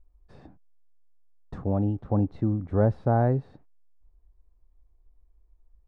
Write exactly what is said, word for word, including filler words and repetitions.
twenty, twenty-two dress size.